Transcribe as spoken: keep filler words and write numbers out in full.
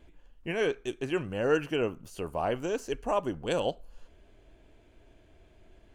You know, is your marriage going to survive this? It probably will.